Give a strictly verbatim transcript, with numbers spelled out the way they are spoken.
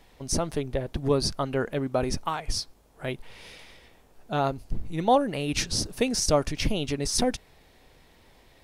on something that was under everybody's eyes, right? Um, in the modern age, things start to change, and it starts